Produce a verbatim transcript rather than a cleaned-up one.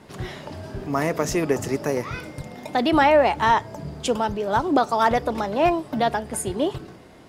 Maya pasti udah cerita ya? Tadi Maya W A, cuma bilang bakal ada temannya yang datang ke sini.